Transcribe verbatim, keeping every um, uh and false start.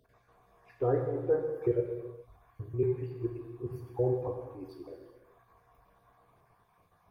Steinunter Pferd und nimm dich mit ins Frauenparadies hinein.